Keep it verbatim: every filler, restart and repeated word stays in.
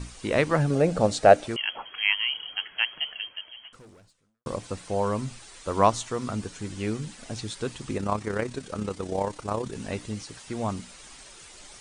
The Abraham Lincoln statue of the Forum, the Rostrum and the Tribune, as you stood to be inaugurated under the war cloud in eighteen sixty-one.